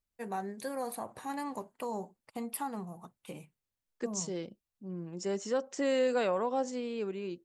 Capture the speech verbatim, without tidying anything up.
만들어서 파는 것도 괜찮은 것 같아. 어, 그치? 음, 이제 디저트가 여러 가지 우리